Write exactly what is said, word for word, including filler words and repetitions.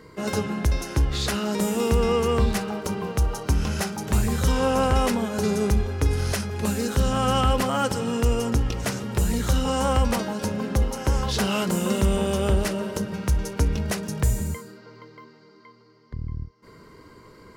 Şalom, bayğamadım, bayğamadım, bayğamadım, şalom.